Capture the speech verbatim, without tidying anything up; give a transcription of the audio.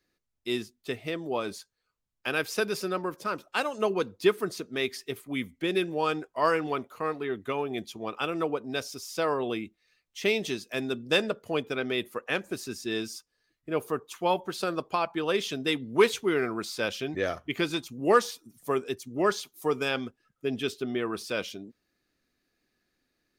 is to him was, and I've said this a number of times, I don't know what difference it makes if we've been in one, are in one currently, or going into one. I don't know what necessarily changes. And the, then the point that I made for emphasis is, you know, for twelve percent of the population, they wish we were in a recession, yeah, because it's worse for it's worse for them than just a mere recession.